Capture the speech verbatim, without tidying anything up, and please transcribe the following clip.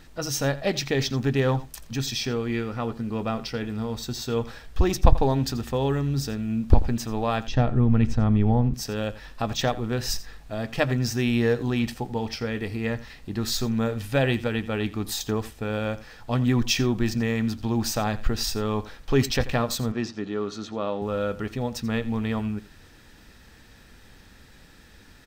as I say, educational video just to show you how we can go about trading the horses. So please pop along to the forums and pop into the live chat room anytime you want. Uh, have a chat with us. Uh, Kevin's the uh, lead football trader here. He does some uh, very, very, very good stuff. Uh, on YouTube, his name's Blue Cypress, so please check out some of his videos as well. Uh, but if you want to make money on the